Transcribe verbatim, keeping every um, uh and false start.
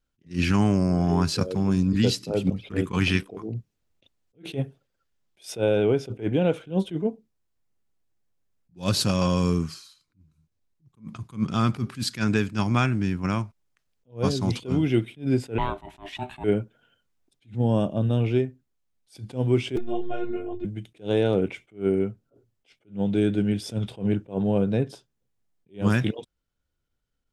Les gens ont un Et ça certain, une passe liste et pas, puis moi, donc il faut va les être corriger, quoi. trop. Ok. Ça, ouais, ça paye bien la freelance du coup? Bon, ça, euh, comme, comme un peu plus qu'un dev normal, mais voilà. Enfin, Ouais, c'est moi, je entre. t'avoue que j'ai aucune idée des salaires. Euh, typiquement, un, un ingé, si t'es embauché normal euh, en début de carrière, euh, tu peux, tu peux demander deux mille cinq, trois mille par mois net. Et un Ouais. freelance,